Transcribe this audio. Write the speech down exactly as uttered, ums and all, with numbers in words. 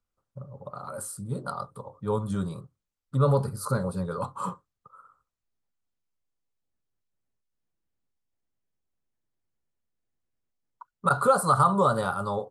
あれすげえなと。よんじゅうにん。今もって少ないかもしれないけど。まあ、クラスの半分はね、あの、